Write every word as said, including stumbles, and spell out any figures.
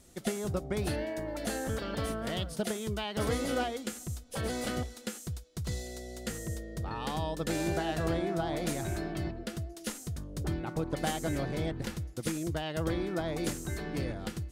You feel the beat. It's the Beanbagger Relay. Oh, the Beanbagger Relay. Now put the bag on your head. The Beanbagger Relay. Yeah.